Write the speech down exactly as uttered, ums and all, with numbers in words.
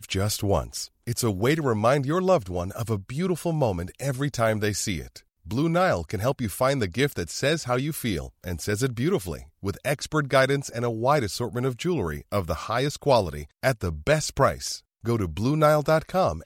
just once. It's a way to remind your loved one of a beautiful moment every time they see it. Blue Nile can help you find the gift that says how you feel and says it beautifully, with expert guidance and a wide assortment of jewelry of the highest quality at the best price. Go to Blue Nile dot com